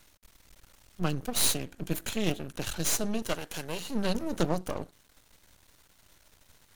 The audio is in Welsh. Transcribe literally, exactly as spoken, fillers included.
Mae'n bosib y bydd Claire yn dechrau symud ar ei pennau hunain yn y dyfodol.